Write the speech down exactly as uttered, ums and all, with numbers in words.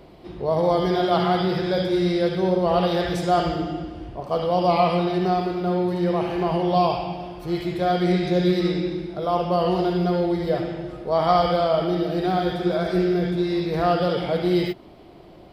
وهو من الأحاديث التي يدور عليها الإسلام، وقد وضعه الإمام النووي رحمه الله في كتابه الجليل الأربعون النووية، وهذا من عناية الأئمة بهذا الحديث.